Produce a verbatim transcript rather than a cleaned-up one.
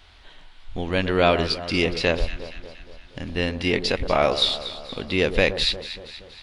will render out as D X F, and then D X F files or D F X